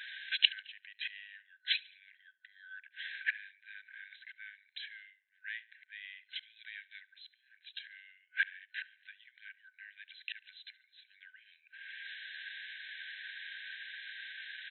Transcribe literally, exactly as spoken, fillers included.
ChatGPT or Claude or Bard, and then ask them to rate the quality of that response to a prompt that you might ordinarily just give to students on their own.